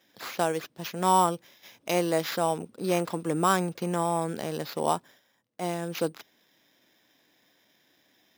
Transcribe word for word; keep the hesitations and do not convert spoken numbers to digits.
servicepersonal eller som ger en komplimang till någon eller så. Eh, så att